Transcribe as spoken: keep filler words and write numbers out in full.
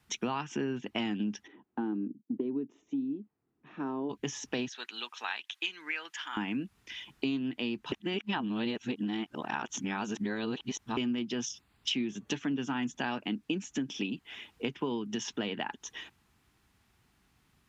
glasses, and um, they would see how a space would look like in real time in a public, and they just choose a different design style, and instantly it will display that.